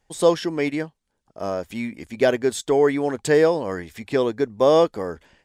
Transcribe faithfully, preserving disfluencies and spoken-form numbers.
social media. Uh, if you if you got a good story you want to tell, or if you killed a good buck, or